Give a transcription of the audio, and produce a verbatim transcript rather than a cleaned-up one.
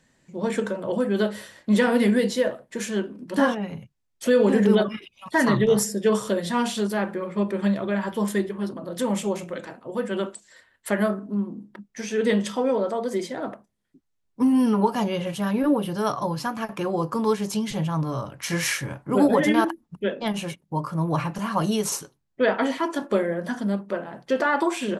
我会去跟的，我会觉得你这样有点越界了，就是不太好。对所以我就对对，我觉得也是这样“站点”想的。这个词就很像是在，比如说，比如说你要跟人家坐飞机或者怎么的，这种事我是不会干的。我会觉得，反正嗯，就是有点超越我的道德底线了吧。嗯，我感觉也是这样，因为我觉得偶像他给我更多是精神上的支持。如对，果我真的要而且因为对现实生活，可能我还不太好意思。对啊，而且他的本人，他可能本来就大家都是人